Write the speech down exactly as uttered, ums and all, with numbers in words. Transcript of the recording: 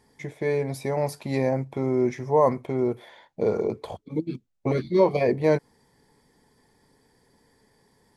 Tu fais une séance qui est un peu, tu vois, un peu euh, trop longue pour le corps, eh bien,